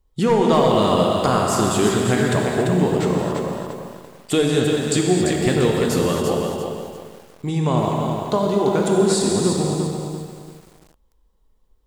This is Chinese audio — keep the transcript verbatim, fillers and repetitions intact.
又到了大四学生开始找工作的时候，最近几乎每天都有粉丝问我，咪妈，到底我该做我喜欢的工作？